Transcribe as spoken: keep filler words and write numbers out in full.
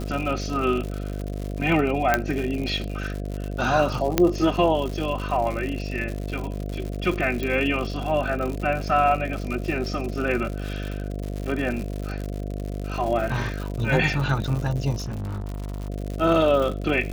真的是没有人玩这个英雄，然后重置之后就好了一些，就就就感觉有时候还能单杀那个什么剑圣之类的，有点好玩。啊、你那个时候还有中单剑圣吗？呃，对，